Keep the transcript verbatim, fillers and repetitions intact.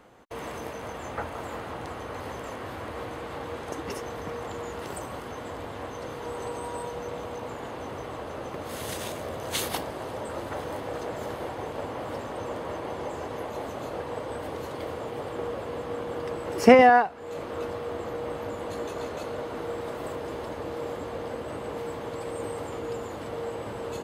xe